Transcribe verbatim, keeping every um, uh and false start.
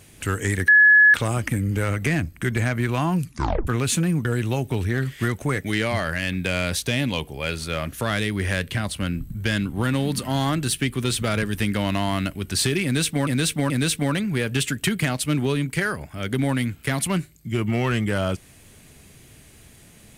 After eight o'clock, and uh, again, good to have you along for listening. Very local here, real quick. We are, and uh, staying local. As uh, on Friday, we had Councilman Ben Reynolds on to speak with us about everything going on with the city. And this morning, and this morning, and this morning, we have District Two Councilman William Carroll. Uh, good morning, Councilman. Good morning, guys.